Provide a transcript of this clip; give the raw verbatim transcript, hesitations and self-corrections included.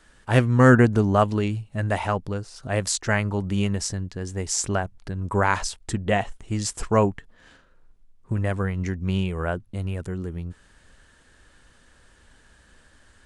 I have murdered the lovely and the helpless. I have strangled the innocent as they slept and grasped to death his throat, who never injured me or any other living.